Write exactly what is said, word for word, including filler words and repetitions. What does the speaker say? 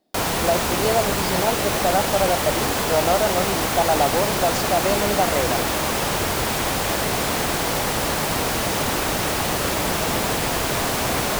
L'autoria de l'original pot quedar fora de perill, però alhora no limitar la labor dels que venen darrere.